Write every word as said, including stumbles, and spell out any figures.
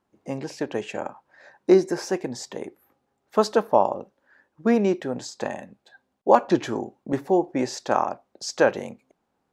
English literature is the second step. First of all, we need to understand what to do before we start studying